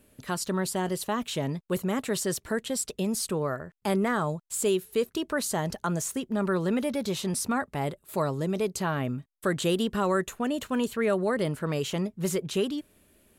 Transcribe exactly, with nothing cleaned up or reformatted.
customer satisfaction with mattresses purchased in-store. And now, save fifty percent on the Sleep Number Limited Edition Smart Bed for a limited time. For J D Power twenty twenty-three award information, visit J D